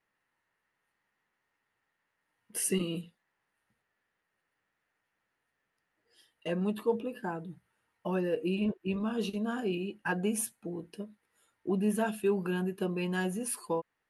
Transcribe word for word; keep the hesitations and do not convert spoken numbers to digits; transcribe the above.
Sim, é muito complicado. Olha, e imagina aí a disputa, o desafio grande também nas escolas.